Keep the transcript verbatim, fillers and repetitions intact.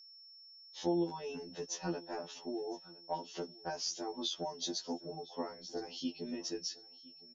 Following the Telepath War, Alfred Bester was wanted for war crimes that he committed.